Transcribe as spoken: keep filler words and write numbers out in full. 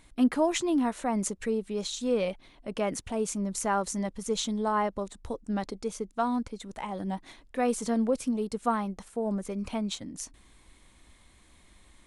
and cautioning her friends the previous year against placing themselves in a position liable to put them at a disadvantage with Eleanor, Grace had unwittingly divined the former's intentions.